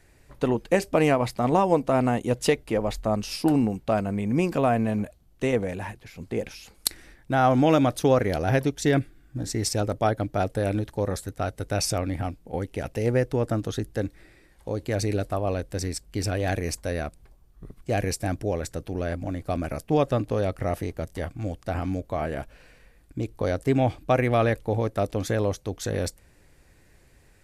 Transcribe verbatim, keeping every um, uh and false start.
Ottelut Espanjaa vastaan lauantaina ja Tsekkiä vastaan sunnuntaina, niin minkälainen T V-lähetys on tiedossa? Nämä on molemmat suoria lähetyksiä, siis sieltä paikan päältä, ja nyt korostetaan, että tässä on ihan oikea T V-tuotanto sitten, oikea sillä tavalla, että siis kisajärjestäjä järjestäjän puolesta tulee monikameratuotanto ja grafiikat ja muut tähän mukaan, ja Mikko ja Timo Parivaljakko hoitaa tuon selostuksen, ja